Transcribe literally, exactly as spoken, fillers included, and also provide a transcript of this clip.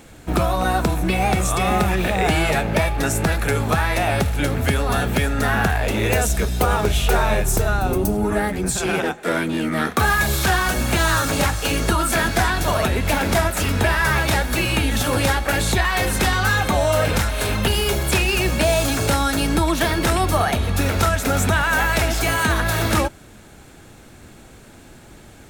Голову вместе, и опять нас накрывает любви лавина, и резко повышается уровень серотонина. По шагам я иду за тобой, когда тебя я вижу, я прощаюсь с головой. И тебе никто не нужен другой, ты точно знаешь, я...